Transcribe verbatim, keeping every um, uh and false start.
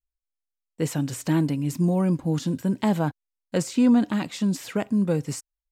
This understanding is more important than ever, as human actions threaten both the